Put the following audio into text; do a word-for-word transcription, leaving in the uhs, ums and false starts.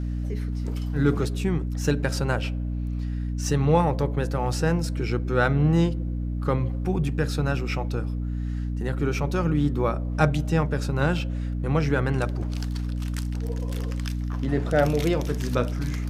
C'est foutu. Le costume, c'est le personnage. C'est moi, en tant que metteur en scène, ce que je peux amener comme peau du personnage au chanteur. C'est-à-dire que le chanteur, lui, il doit habiter un personnage, mais moi, je lui amène la peau. Il est prêt à mourir, en fait, il se bat plus.